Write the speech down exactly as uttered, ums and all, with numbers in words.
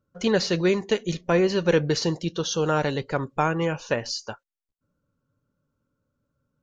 La mattina seguente il paese avrebbe sentito suonare le campane a festa.